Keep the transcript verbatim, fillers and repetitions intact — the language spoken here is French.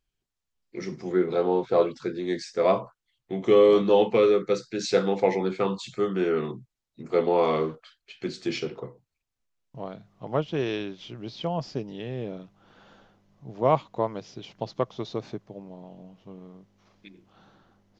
Je pouvais vraiment faire du trading, et cetera. Donc, euh, non, pas, pas spécialement. Enfin, j'en ai fait un petit peu, mais euh, vraiment à toute petite échelle, quoi. Ouais. Alors moi, j'ai, je me suis renseigné, euh, voir quoi, mais c'est- je pense pas que ce soit fait pour moi. Je-